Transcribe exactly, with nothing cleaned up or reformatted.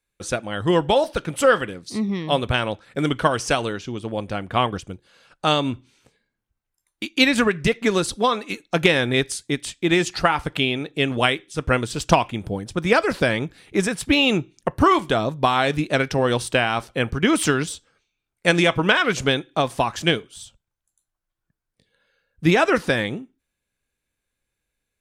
Setmeyer, who are both the conservatives mm-hmm. on the panel, and then Makar Sellers, who was a one-time congressman. Um, it is a ridiculous one. It, again, it's it's it is trafficking in white supremacist talking points. But the other thing is it's being approved of by the editorial staff and producers and the upper management of Fox News. The other thing